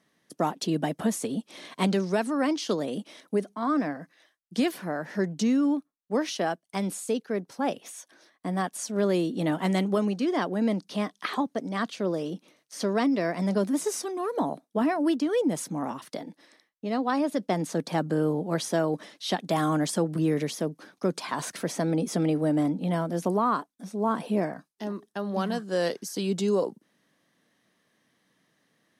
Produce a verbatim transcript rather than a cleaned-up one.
brought to you by Pussy, and to reverentially, with honor, give her her due worship and sacred place. And that's really, you know, and then when we do that, women can't help but naturally surrender and then go, this is so normal. Why aren't we doing this more often? You know, why has it been so taboo or so shut down or so weird or so grotesque for so many, so many women? You know, there's a lot, there's a lot here. And and one yeah. of the, so you do